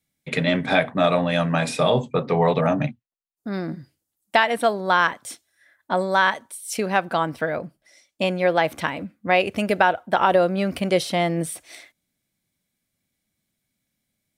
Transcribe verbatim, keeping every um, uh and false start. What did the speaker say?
make an impact not only on myself, but the world around me. Hmm. That is a lot, a lot to have gone through in your lifetime, right? Think about the autoimmune conditions,